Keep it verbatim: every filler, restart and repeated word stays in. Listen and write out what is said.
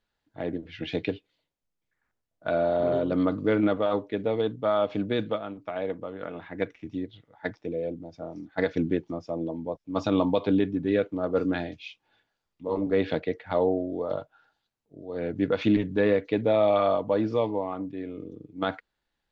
عادي مفيش مشاكل. آه مم. لما كبرنا بقى وكده بقيت بقى في البيت بقى، انت عارف بقى بيبقى لنا حاجات كتير، حاجة العيال مثلا، حاجة في البيت مثلا لمبات، مثلا لمبات الليد ديت ما برميهاش، بقوم جاي فاككها و... وبيبقى في ليداية كده بايظة، بقى عندي المكنة